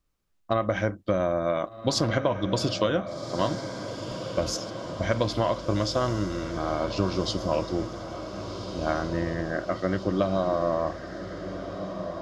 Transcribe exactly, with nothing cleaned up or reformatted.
انا بحب آه، بص انا بحب عبد الباسط شويه، تمام. بس بحب اسمع اكتر مثلا آه، جورج وسوف على طول. يعني اغانيه كلها